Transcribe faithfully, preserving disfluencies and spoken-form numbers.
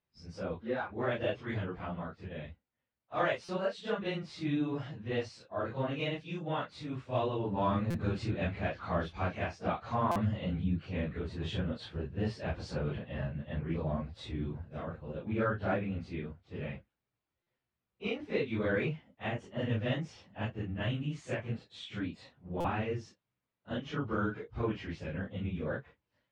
And so yeah, we're at that three hundred pound mark today. All right, so let's jump into this article. And again, if you want to follow along, go to m cat cars podcast dot com, and you can go to the show notes for this episode and, and read along to the article that we are diving into today. In February, at an event at the ninety-second Street Wise Unterberg Poetry Center in New York,